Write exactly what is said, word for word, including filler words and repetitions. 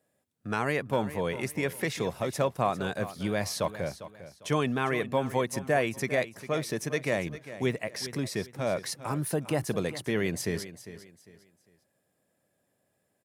Marriott Bonvoy is the official hotel partner of U S Soccer. Join Marriott Bonvoy today to get closer to the game with exclusive perks, unforgettable experiences.